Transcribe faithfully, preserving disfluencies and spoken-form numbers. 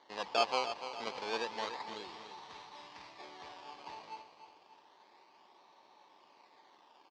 The buffer look a little bit more smooth.